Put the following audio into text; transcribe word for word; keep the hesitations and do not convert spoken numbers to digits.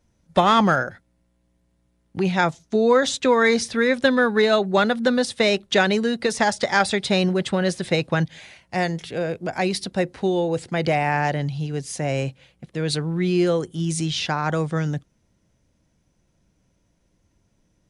Bomber. We have four stories. Three of them are real. One of them is fake. Johnny Lucas has to ascertain which one is the fake one. And uh, I used to play pool with my dad, and he would say if there was a real easy shot over in the